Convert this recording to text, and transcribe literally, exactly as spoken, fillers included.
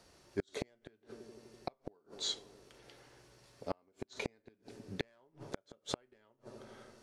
is canted upwards. Um, if it's canted down, that's upside down.